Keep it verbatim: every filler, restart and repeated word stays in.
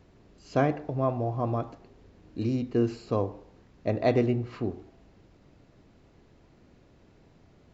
Syed Omar Mohamed, Lee Dai Soh and Adeline Foo